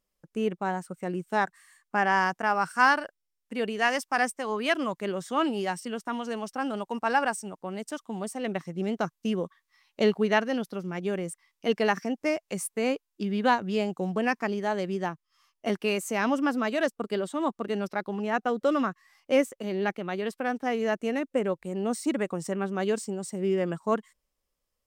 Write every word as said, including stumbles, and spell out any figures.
para socializar, para trabajar prioridades para este gobierno, que lo son, y así lo estamos demostrando, no con palabras, sino con hechos, como es el envejecimiento activo, el cuidar de nuestros mayores, el que la gente esté y viva bien, con buena calidad de vida, el que seamos más mayores, porque lo somos, porque nuestra comunidad autónoma es la que mayor esperanza de vida tiene, pero que no sirve con ser más mayor si no se vive mejor.